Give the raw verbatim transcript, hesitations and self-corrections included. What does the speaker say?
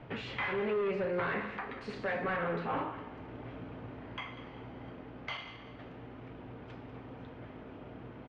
I'm going to use a knife to spread mine on top.